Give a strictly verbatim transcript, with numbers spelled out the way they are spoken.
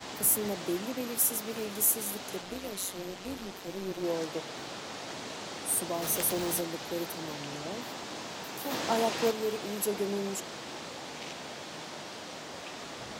Kafasında belli belirsiz bir ilgisizlikle bir aşağı bir yukarı yürüyordu. Subay ise son hazırlıkları tamamlıyor. Ayakları yere iyice gömülmüş